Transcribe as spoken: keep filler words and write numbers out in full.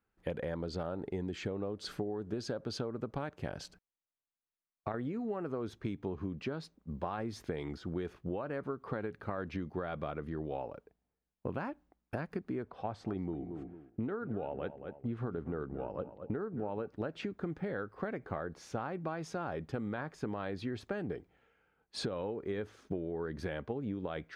at Amazon in the show notes for this episode of the podcast. Are you one of those people who just buys things with whatever credit card you grab out of your wallet? Well, that That could be a costly move. NerdWallet, you've heard of NerdWallet. NerdWallet lets you compare credit cards side by side to maximize your spending. So if, for example, you like